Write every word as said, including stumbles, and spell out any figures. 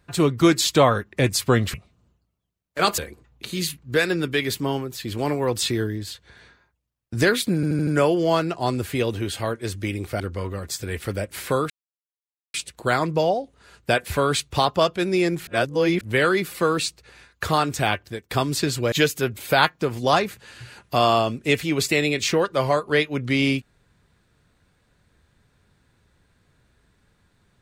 to a good start at spring training. And I'll tell you, he's been in the biggest moments. He's won a World Series. There's no one on the field whose heart is beating Xander Bogaerts today for that first ground ball, that first pop-up in the infield, very first contact that comes his way. Just a fact of life. Um, if he was standing at short, the heart rate would be